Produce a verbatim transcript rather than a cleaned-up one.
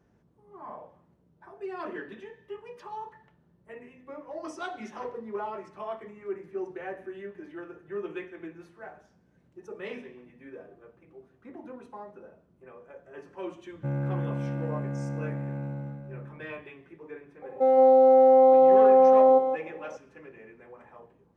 Oh, help me out here. Did you? Did we talk? And he, but all of a sudden he's helping you out. He's talking to you, and he feels bad for you because you're the you're the victim in distress. It's amazing when you do that. People people do respond to that. You know, as opposed to coming off strong and slick and you know commanding. People get intimidated. When you're in trouble, they get less intimidated. And they want to help you.